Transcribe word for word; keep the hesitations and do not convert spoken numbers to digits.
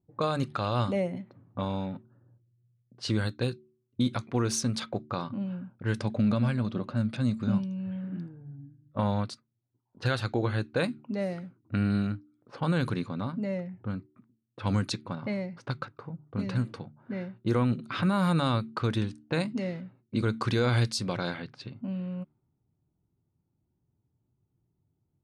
작곡가니까 네. 어, 지휘할 때 이 악보를 쓴 작곡가를 음. 더 공감하려고 노력하는 편이고요. 음. 어, 제가 작곡을 할 때 네. 음, 선을 그리거나 네. 또는 점을 찍거나 네. 스타카토 또는 네. 테누토 네. 이런 하나하나 그릴 때 네. 이걸 그려야 할지 말아야 할지 음.